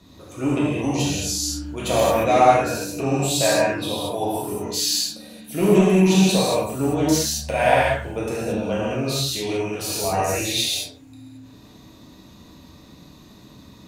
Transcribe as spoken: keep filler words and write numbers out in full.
Fluid illusions, which are regarded as true samples of all fluids. Fluid illusions are fluids trapped within the minerals during crystallization.